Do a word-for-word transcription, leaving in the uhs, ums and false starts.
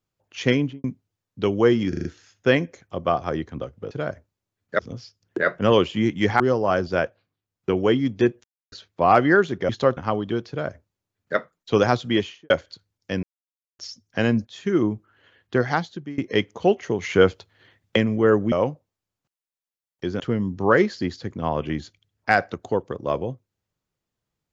changing the way you think about how you conduct business today. Yep. Yep. In other words, you, you have to realize that the way you did this five years ago, you start how we do it today. Yep. So there has to be a shift. And, and then two, there has to be a cultural shift in where we go is to embrace these technologies at the corporate level